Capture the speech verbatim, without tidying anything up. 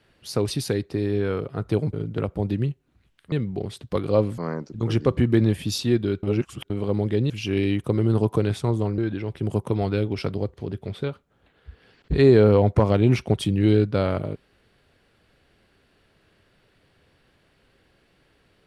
Ça aussi, ça a été euh, interrompu de la pandémie. Mais bon, c'était pas grave. Ouais, t'as Donc, pas j'ai pas vu. pu bénéficier de j'ai vraiment gagné. J'ai eu quand même une reconnaissance dans le milieu, des gens qui me recommandaient à gauche à droite pour des concerts. Et euh, en parallèle, je continuais d'a-